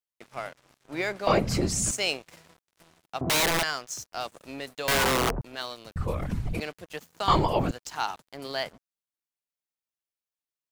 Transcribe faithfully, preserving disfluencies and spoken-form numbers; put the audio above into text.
part. We are going to sink about an ounce of Midori melon liqueur. You're going to put your thumb over the top and let